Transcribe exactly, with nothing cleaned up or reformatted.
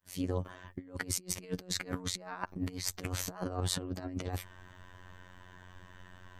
Lo que sí es cierto es que Rusia ha destrozado absolutamente la